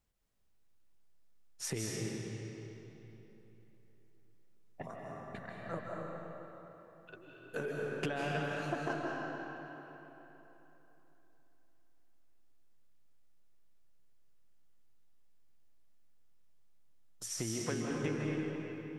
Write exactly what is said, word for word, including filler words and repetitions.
Sí. Eh, claro. Sí, pues di-